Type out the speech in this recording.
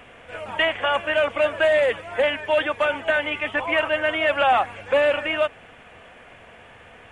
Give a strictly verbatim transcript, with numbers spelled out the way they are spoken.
Deja hacer al francés, el Pollo Pantani que se pierde en la niebla, perdido.